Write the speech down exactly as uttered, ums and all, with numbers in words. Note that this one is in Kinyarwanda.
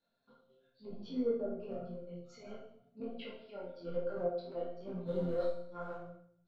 n'ikiyobyabwenge ndetse n'icyo bwiyongere bw'abaturage muri Niyo mpamvu